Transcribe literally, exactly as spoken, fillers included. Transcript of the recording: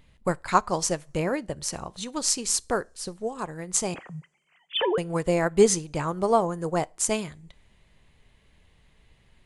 Where cockles have buried themselves, you will see spurts of water and sand, showing where they are busy down below in the wet sand.